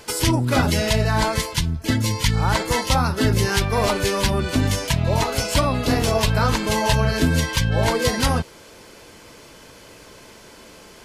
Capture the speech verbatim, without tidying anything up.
sus caderas al compás de mi acordeón, por el son de los tambores. Hoy es noche.